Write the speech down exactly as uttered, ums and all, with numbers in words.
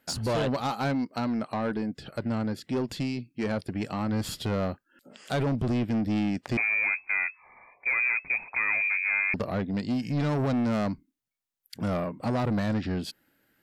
But so I, I'm I'm an ardent Adnan is guilty. You have to be honest. Uh, I don't believe in the the, the argument. You, you know when um, uh, a lot of managers